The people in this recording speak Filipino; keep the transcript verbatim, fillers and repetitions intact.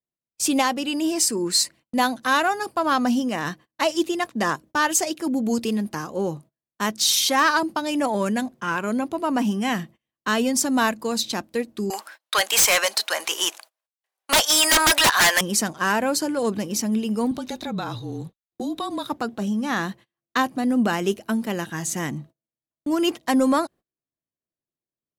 Sinabi rin ni Jesus na ang araw ng pamamahinga ay itinakda para sa ikabubuti ng tao. At siya ang Panginoon ng araw ng pamamahinga, ayon sa Marcos chapter two, twenty-seven to twenty-eight. Mainam maglaan ng isang araw sa loob ng isang linggong pagtatrabaho upang makapagpahinga at manumbalik ang kalakasan. Ngunit anumang